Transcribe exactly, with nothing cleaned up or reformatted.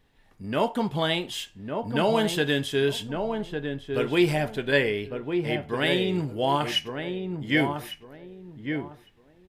No complaints, no, complaints, no incidences, no incidences. But we have today but we have a brainwashed, brainwashed youth. youth.